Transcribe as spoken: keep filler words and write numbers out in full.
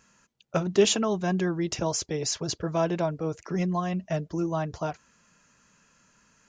Additional vendor retail space was provided on both Green Line and Blue Line platforms.